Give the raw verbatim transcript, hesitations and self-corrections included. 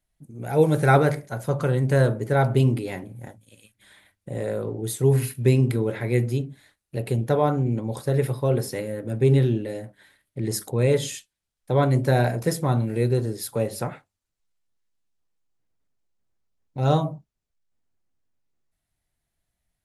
اول ما تلعبها هتفكر ان انت بتلعب بينج يعني يعني آه، وظروف بينج والحاجات دي. لكن طبعا مختلفة خالص آه، ما بين ال- الاسكواش. طبعا انت بتسمع عن رياضة الاسكواش صح؟ اه.